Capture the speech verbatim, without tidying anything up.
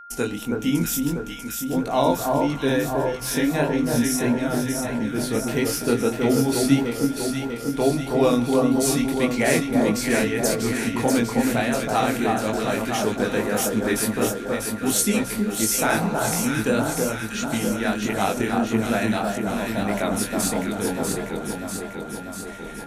Dienst und auch, liebe Sängerinnen und Sänger, das Orchester der Dommusik, Domchor und Dommusik begleiten uns ja jetzt durch die kommenden Feiertage und auch heute schon bei der ersten Vesper. Musik, Gesang, Lieder spielen ja gerade rund um Weihnachten eine ganz besondere Rolle.